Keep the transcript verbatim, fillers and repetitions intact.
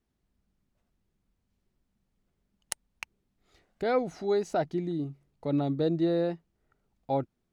Keu fue sakili kona bendiye ot